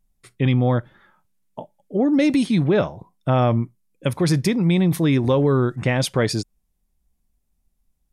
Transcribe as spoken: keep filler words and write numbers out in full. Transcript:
anymore, or maybe he will. Um, of course, it didn't meaningfully lower gas prices